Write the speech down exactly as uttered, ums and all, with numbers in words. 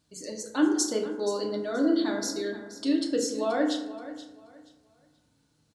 is unmistakable in the northern hemisphere due to its large